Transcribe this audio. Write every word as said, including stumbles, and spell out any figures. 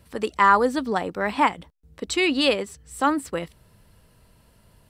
for the hours of labour ahead. For two years, SunSwift